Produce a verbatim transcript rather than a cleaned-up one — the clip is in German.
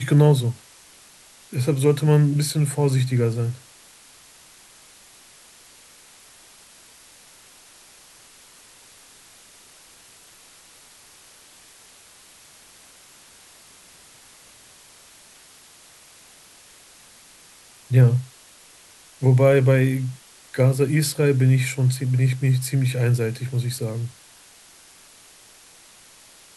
Genauso. Deshalb sollte man ein bisschen vorsichtiger sein. Ja. Wobei bei Gaza Israel bin ich schon zie- bin ich, bin ich ziemlich einseitig, muss ich sagen.